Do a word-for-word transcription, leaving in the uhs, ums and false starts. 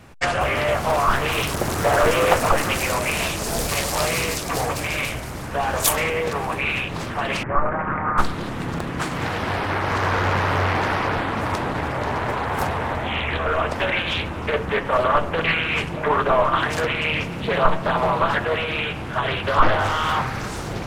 برای آخری، برای آزمیابی، نمای تومی، درهای روحی فریدارم. شیالات داری، اتصالات داری، برداخن داری، چراغ تمامه داری، خریدارم.